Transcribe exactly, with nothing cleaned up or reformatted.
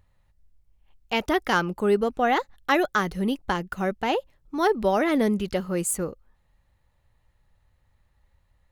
এটা কাম কৰিব পৰা আৰু আধুনিক পাকঘৰ পাই মই বৰ আনন্দিত হৈছোঁ।